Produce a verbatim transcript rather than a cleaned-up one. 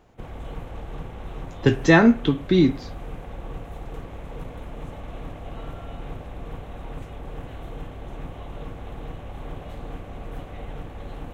The tent тупит.